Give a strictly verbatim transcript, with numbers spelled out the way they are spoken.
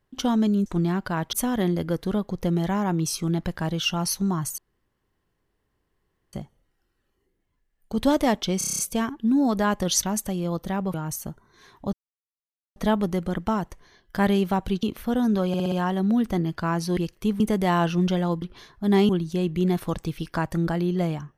Nici oamenii spunea că acesta are în legătură cu temerara misiune pe care și-o asumase. Cu toate acestea, nu odată și asta e o treabă serioasă, o treabă de bărbat, care îi va prici fără îndoială multe necazuri, obiectivul de a ajunge la obri înaintul ei bine fortificat în Galileea.